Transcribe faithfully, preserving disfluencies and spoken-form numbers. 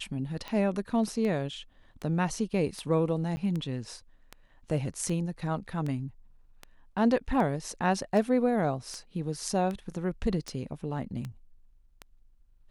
watchman had hailed the concierge, the massy gates rolled on their hinges. They had seen the Count coming. And at Paris, as everywhere else, he was served with the rapidity of lightning.